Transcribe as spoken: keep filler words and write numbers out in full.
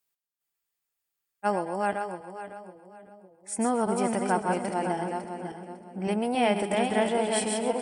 Снова где-то капает вода. Для меня это раздражающий звук.